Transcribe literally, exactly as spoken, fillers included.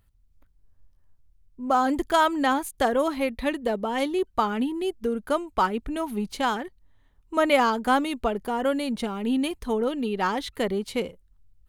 બાંધકામના સ્તરો હેઠળ દબાયેલી પાણીની દુર્ગમ પાઈપનો વિચાર મને આગામી પડકારોને જાણીને થોડો નિરાશ કરે છે.